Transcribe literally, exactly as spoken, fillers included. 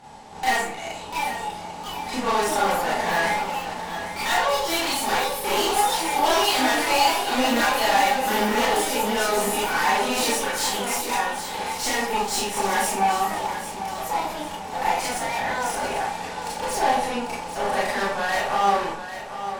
People always tell us that her. I don't think it's my face. Well, I mean, her face. I mean, not that I, my nose, big nose, big eyes. It's just her cheeks. Yeah. She has big cheeks and are small. I just like her, so yeah. That's what I think of like her, but um.